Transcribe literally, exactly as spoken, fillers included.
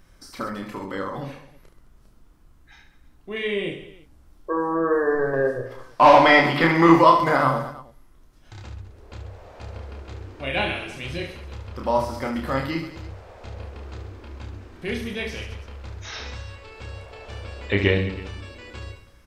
turn into a barrel. Wee! Oh man, he can move up now! Wait, I know this music. The boss is gonna be cranky. Appears to be Dixie. Again.